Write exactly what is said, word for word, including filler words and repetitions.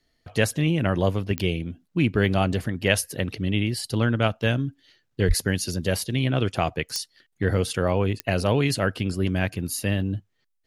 Destiny and our love of the game. We bring on different guests and communities to learn about them, their experiences in Destiny, and other topics. Your hosts are always, as always, are Kingsley, Mac, and Sin.